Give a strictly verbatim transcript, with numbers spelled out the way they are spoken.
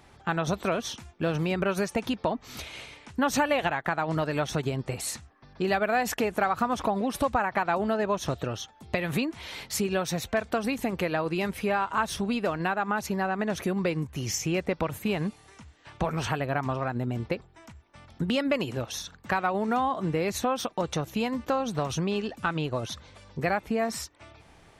A nosotros, los miembros de este equipo, nos alegra cada uno de los oyentes. Y la verdad es que trabajamos con gusto para cada uno de vosotros. Pero, en fin, si los expertos dicen que la audiencia ha subido nada más y nada menos que un veintisiete por ciento, pues nos alegramos grandemente. Bienvenidos, cada uno de esos ochocientos dos mil amigos. Gracias